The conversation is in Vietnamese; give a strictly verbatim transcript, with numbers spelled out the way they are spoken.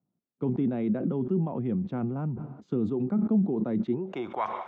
Công ty này đã đầu tư mạo hiểm tràn lan, sử dụng các công cụ tài chính kỳ quặc